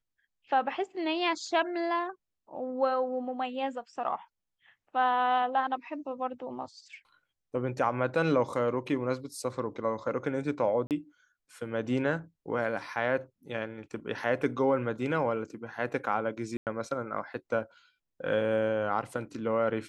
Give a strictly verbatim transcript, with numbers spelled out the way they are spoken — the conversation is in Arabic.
فبحس ان هي شاملة و- ومميزة بصراحة. فلا انا بحب برضو مصر. طب انت عامة لو خيروكي بمناسبة السفر وكده، لو خيروكي ان انت تقعدي في مدينة والحياة، يعني تبقي حياتك جوه المدينة ولا تبقي حياتك على جزيرة مثلا او حتة، آه عارفة انت اللي هو ريف